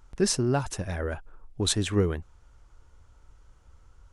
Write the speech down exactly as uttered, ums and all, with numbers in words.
This latter error was his ruin.